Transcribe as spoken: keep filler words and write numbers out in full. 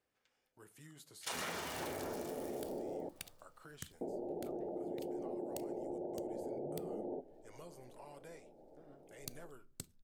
refuse to serve are Christians. Because we spend all of our money with Buddhists and, uh, and Muslims all day. Mm-hmm. They ain't never